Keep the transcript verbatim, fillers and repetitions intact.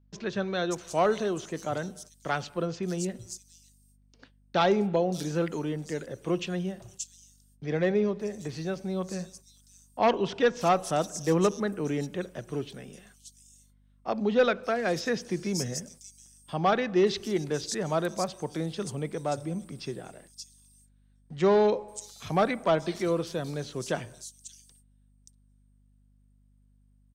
Legislation में जो fault है उसके कारण ट्रांसपेरेंसी नहीं है, time bound result oriented approach नहीं है, निर्णय नहीं होते, डिसीजंस नहीं होते, और उसके साथ साथ डेवलपमेंट ओरिएंटेड अप्रोच नहीं है। अब मुझे लगता है ऐसे स्थिति में हमारे देश की इंडस्ट्री, हमारे पास पोटेंशियल होने के बाद भी हम पीछे जा रहे हैं। जो हमारी पार्टी की ओर से हमने सोचा है,